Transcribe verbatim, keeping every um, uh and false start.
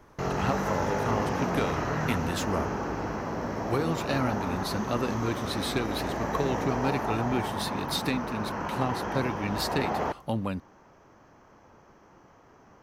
how far the cars could go in this run. Wales Air Ambulance and other emergency services were called to a medical emergency at Stainton's Plas Peregrine estate on Wednesday.